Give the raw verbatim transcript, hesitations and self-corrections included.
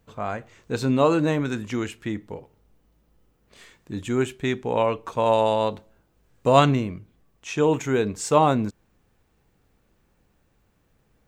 Chai. There's another name of the Jewish people. The Jewish people are called Banim, children, sons.